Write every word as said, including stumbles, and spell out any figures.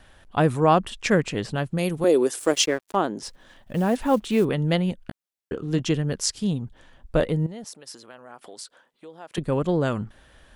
I've robbed churches, and I've made way with fresh air funds, and I've helped you in many legitimate scheme. But in this, Missus Van Raffles, you'll have to go it alone.